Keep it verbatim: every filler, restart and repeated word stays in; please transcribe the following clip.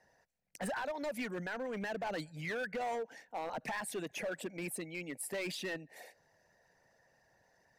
I don't know if you remember, we met about a year ago. Uh, I pastor the church that meets in Union Station.